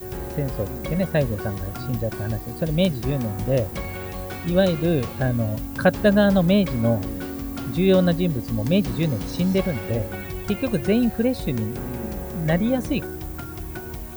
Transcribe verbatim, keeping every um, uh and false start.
戦争ってね、西郷さんが死んじゃった話、それめいじじゅうねんで、いわゆるあの勝った側の明治の重要な人物もめいじじゅうねんで死んでるんで、結局全員フレッシュになりやすい